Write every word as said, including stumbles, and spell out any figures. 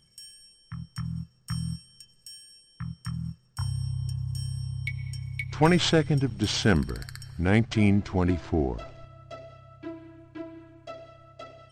twenty-second of December, nineteen twenty-four.